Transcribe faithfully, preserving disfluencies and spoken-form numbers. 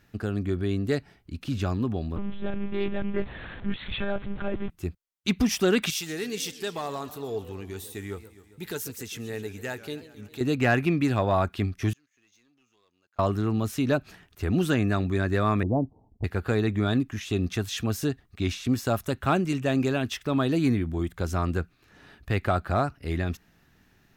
Ankara'nın göbeğinde iki canlı bomba düzenli eylemde üç kişi hayatını kaybetti. İpuçları kişilerin IŞİD'le bağlantılı olduğunu gösteriyor. bir Kasım seçimlerine giderken ülkede gergin bir hava hakim. Çözüm sürecinin buzdolabına kaldırılmasıyla Temmuz ayından bu yana devam eden P K K ile güvenlik güçlerinin çatışması geçtiğimiz hafta Kandil'den gelen açıklamayla yeni bir boyut kazandı. P K K eylem